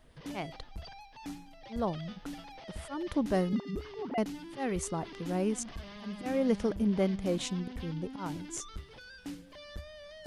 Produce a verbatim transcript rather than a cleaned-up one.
Head. Long. The frontal bone, head very slightly raised, and very little indentation between the eyes.